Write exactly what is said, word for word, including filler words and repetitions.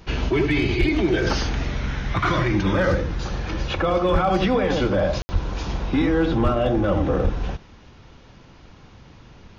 would be hedonists, according to Larry. Chicago, how would you answer that? Here's my number.